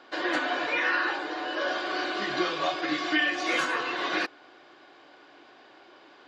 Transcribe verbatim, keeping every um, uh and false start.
You dumb uppity bitch!